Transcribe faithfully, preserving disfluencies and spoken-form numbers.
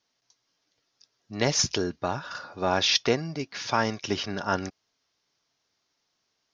Nestelbach war ständig feindlichen Angriffen